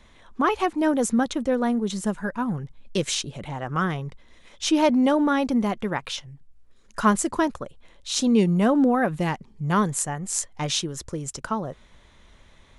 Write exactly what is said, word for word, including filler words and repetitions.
might have known as much of their languages of her own, if she had had a mind. She had no mind in that direction. Consequently, she knew no more of that nonsense, as she was pleased to call it,